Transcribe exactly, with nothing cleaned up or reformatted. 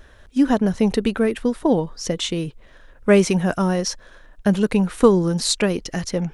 "You had nothing to be grateful for," said she, raising her eyes and looking full and straight at him.